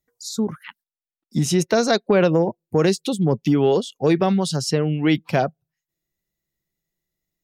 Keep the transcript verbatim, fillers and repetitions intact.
surjan. Y si estás de acuerdo, por estos motivos, hoy vamos a hacer un recap